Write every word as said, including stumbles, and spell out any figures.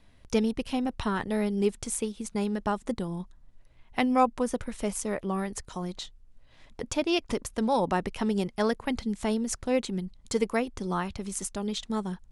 Demi became a partner and lived to see his name above the door, and Rob was a professor at Lawrence College. But Teddy eclipsed them all by becoming an eloquent and famous clergyman, to the great delight of his astonished mother.